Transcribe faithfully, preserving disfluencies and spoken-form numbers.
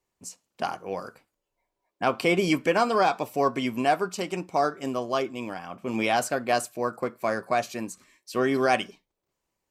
dot org. Now, Katie, you've been on the Wrap before, but you've never taken part in the lightning round when we ask our guests four quick-fire questions. So are you ready?